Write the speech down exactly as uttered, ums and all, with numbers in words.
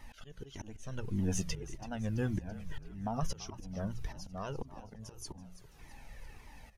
Friedrich-Alexander-Universität Erlangen-Nürnberg den Masterstudiengang Personal und Organisation.